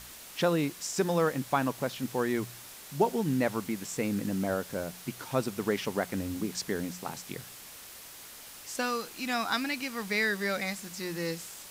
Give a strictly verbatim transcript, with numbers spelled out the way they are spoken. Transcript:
Shelley, similar and final question for you. What will never be the same in America because of the racial reckoning we experienced last year? So, you know, I'm going to give a very real answer to this.